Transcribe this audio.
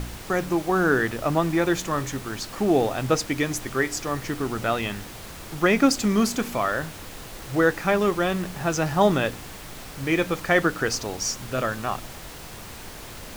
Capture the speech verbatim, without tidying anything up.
Spread the word among the other stormtroopers. Cool, and thus begins the Great Stormtrooper Rebellion. Rey goes to Mustafar, where Kylo Ren has a helmet made up of kyber crystals that are not.